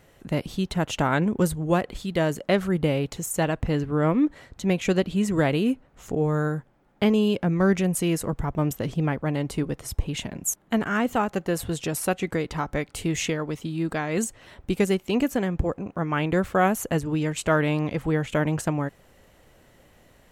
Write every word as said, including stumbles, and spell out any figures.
that he touched on was what he does every day to set up his room to make sure that he's ready for any emergencies or problems that he might run into with his patients. And I thought that this was just such a great topic to share with you guys, because I think it's an important reminder for us as we are starting, if we are starting somewhere.